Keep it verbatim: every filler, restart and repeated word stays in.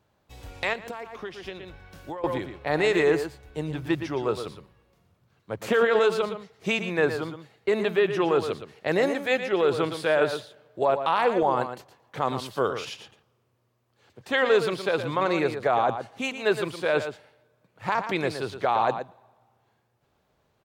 anti-Christian worldview, and it is individualism. Materialism, hedonism, individualism. And individualism says, what I want comes first. Materialism says money is God. Hedonism says happiness is God.